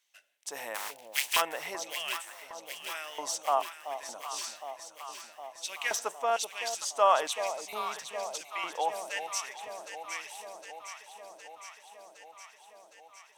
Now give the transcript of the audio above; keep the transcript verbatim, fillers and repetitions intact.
to him, on his life wells up in us. So I guess the first place to start is we need to be authentic with